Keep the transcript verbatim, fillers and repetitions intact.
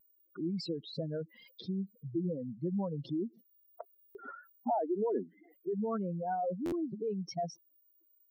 Research Center, Keith Behan. Good morning, Keith. Hi, good morning. Good morning. Uh, who is being tested?